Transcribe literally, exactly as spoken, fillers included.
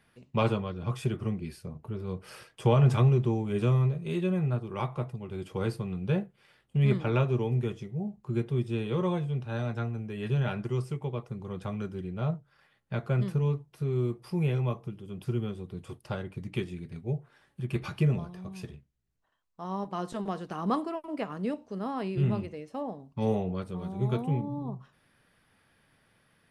맞아, 맞아. 확실히 그런 게 있어. 그래서 좋아하는 장르도 예전, 예전에는 나도 락 같은 걸 되게 좋아했었는데, 좀 이게 음, 발라드로 옮겨지고, 그게 또 이제 여러 가지 좀 다양한 장르인데, 예전에 안 들었을 것 같은 그런 장르들이나, 약간 음. 트로트 풍의 음악들도 좀 들으면서도 좋다, 이렇게 느껴지게 되고, 이렇게 바뀌는 것 같아, 아, 확실히. 아, 맞아, 맞아. 나만 그런 게 아니었구나. 이 음악에 음, 대해서. 어, 맞아, 맞아. 그러니까 좀, 아,